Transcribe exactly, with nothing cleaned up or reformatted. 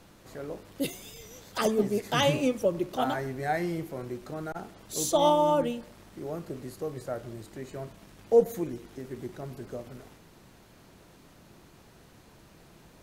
And you'll be eyeing him from the corner. And you'll be eyeing him from the corner. Sorry. You want to disturb his administration, hopefully, if he becomes the governor.